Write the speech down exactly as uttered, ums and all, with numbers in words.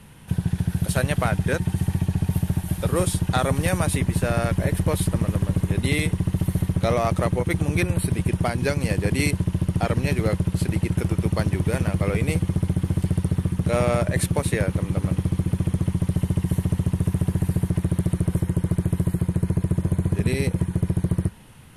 kesannya padat, terus aremnya masih bisa ke expose teman-teman. Jadi kalau Akrapovic mungkin sedikit panjang ya, jadi armnya juga sedikit ketutupan juga. Nah kalau ini ke expose ya teman-teman. Jadi